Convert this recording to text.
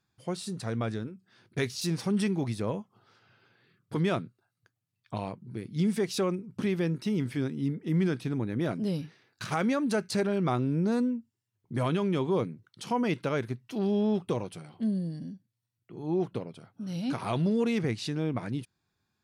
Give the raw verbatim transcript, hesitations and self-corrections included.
훨씬 잘 맞은 백신 선진국이죠. 보면 어, 인펙션 프리벤팅 이뮤니티는 뭐냐면 네. 감염 자체를 막는 면역력은 처음에 있다가 이렇게 뚝 떨어져요. 음. 뚝 떨어져요. 네. 그러니까 아무리 백신을 많이